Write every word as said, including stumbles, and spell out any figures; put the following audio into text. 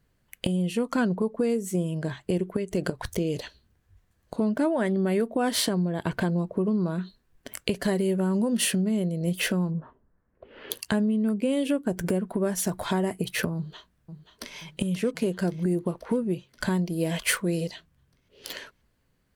Enjoka nikwo kwezinga erikwetega kuteera. Konka bwanyima y'okwashamura akanwa kuruma, ekareeba ngu omushumeni n'ekyoma. Amaino g'enjoka tigarikubaasa kuhara ekyoma. Enjoka ekagwibwa kubi kandi yacwera.